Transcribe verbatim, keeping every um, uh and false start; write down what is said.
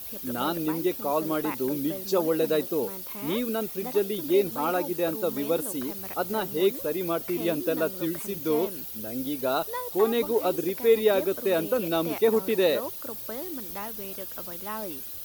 ನಾನ್ ನಿಮ್ಗೆ ಕಾಲ್ ಮಾಡಿದ್ದು ನಿಜ ಒಳ್ಳೇದಾಯ್ತು. ನೀವ್ ನನ್ ಫ್ರಿಡ್ಜ್ ಅಲ್ಲಿ ಏನ್ ಹಾಳಾಗಿದೆ ಅಂತ ವಿವರಿಸಿ ಅದನ್ನ ಹೇಗ್ ಸರಿ ಮಾಡ್ತೀರಿ ಅಂತೆಲ್ಲ ತಿಳಿಸಿದ್ದು ನಂಗೀಗ ಕೊನೆಗೂ ಅದ್ ರಿಪೇರಿ ಆಗುತ್ತೆ ಅಂತ ನಂಬಿಕೆ ಹುಟ್ಟಿದೆ.